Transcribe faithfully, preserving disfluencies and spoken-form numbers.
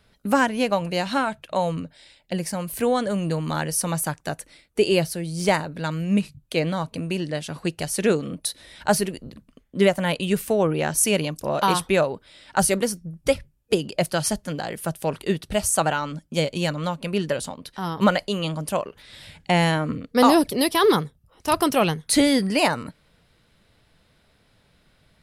Varje gång vi har hört om liksom från ungdomar som har sagt att det är så jävla mycket nakenbilder som skickas runt. Alltså du, du vet den här Euphoria-serien på ja. H B O. Alltså jag blev så deppig efter att ha sett den där för att folk utpressar varann genom nakenbilder och sånt. Ja. Och man har ingen kontroll. Um, Men ja. nu, nu kan man ta kontrollen. Tydligen.